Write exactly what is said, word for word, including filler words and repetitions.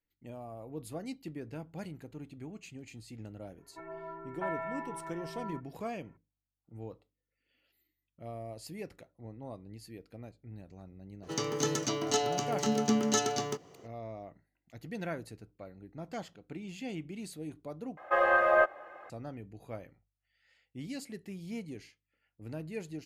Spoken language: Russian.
Вот звонит тебе, да, парень, который тебе очень-очень сильно нравится. И говорит, мы тут с корешами бухаем. Вот. Светка. Ну ладно, не Светка. Нет, ладно, не надо. Наташка. А тебе нравится этот парень? Говорит, Наташка, приезжай и бери своих подруг. С нами бухаем. И если ты едешь в надежде,